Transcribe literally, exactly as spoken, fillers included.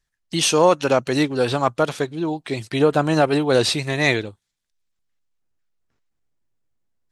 Hizo otra película que se llama Perfect Blue, que inspiró también la película El Cisne Negro.